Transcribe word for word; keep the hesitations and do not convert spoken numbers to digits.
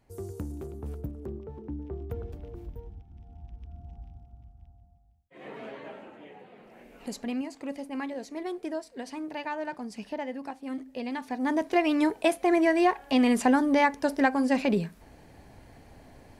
Los premios Cruces de Mayo dos mil veintidós los ha entregado la consejera de Educación, Elena Fernández Treviño, este mediodía en el Salón de Actos de la Consejería.